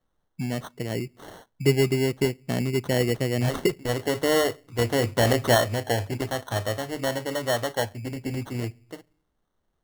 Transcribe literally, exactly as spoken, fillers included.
मस्त भाई। डुबो डुबो के पानी के चाय जैसा बना के करते थे। जैसे ज्यादा चाय में कॉफी के साथ खाता था, फिर मैंने बोला ज्यादा कॉफी भी नहीं पीनी चाहिए।